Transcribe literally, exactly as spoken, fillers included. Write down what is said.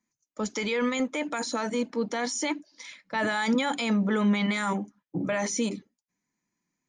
Posteriormente pasó a disputarse cada año en Blumenau, Brasil.